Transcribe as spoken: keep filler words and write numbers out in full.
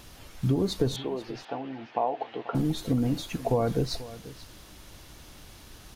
Duas pessoas estão em um palco tocando instrumentos de cordas.